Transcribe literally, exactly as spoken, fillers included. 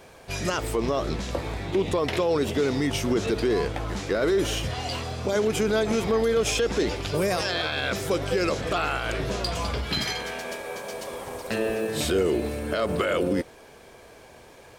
Not for nothing. Douton Tony's gonna meet you with the beer. Gavish? Why would you not use Marino shipping? Well... Ah, forget about it. So, how about we...